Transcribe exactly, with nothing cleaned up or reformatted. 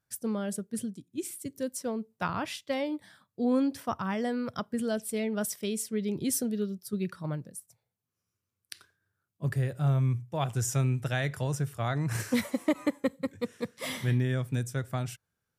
du mal so ein bisschen die Ist-Situation darstellen und vor allem ein bisschen erzählen, was Face Reading ist und wie du dazu gekommen bist. Okay, ähm, boah, das sind drei große Fragen. Wenn ich auf Netzwerkveranstaltungen